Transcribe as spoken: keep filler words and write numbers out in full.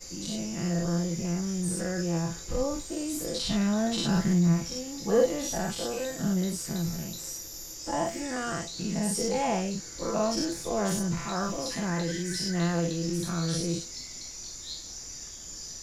Yeah, yeah. Boldface the challenge of enacting with your special amid sunlights. But you're not, because today we're going to explore some powerful strategies to navigate these conversations.